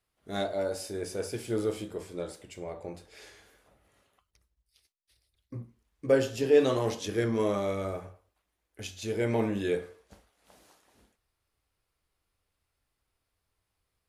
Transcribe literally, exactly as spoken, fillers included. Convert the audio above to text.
Ouais, ouais, c'est c'est assez philosophique au final ce que tu me racontes. Bah je dirais, non, non, je dirais moi, je dirais m'ennuyer.